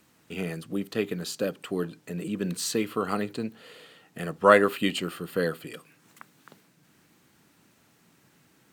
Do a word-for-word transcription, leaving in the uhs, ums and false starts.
hands, we've taken a step toward an even safer Huntington and a brighter future for Fairfield.